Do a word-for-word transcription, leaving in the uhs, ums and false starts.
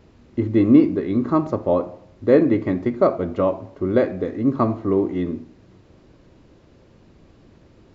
if they need the income support then they can take up a job to let that income flow in